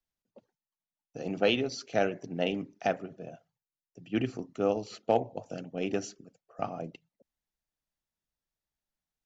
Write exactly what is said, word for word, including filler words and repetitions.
The invaders carried the name everywhere. The beautiful girls spoke of the invaders with pride.